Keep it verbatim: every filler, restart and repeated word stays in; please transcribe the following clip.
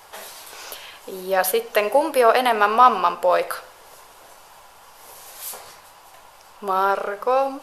Ja sitten kumpi on enemmän mamman poika? Marko